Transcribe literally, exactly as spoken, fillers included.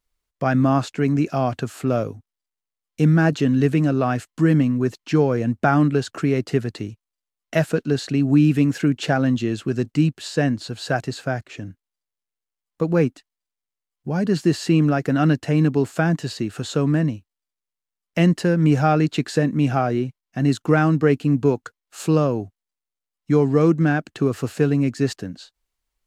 by mastering the art of flow. Imagine living a life brimming with joy and boundless creativity, effortlessly weaving through challenges with a deep sense of satisfaction. But wait, why does this seem like an unattainable fantasy for so many? Enter Mihaly Csikszentmihalyi and his groundbreaking book, Flow, Your Roadmap to a Fulfilling Existence.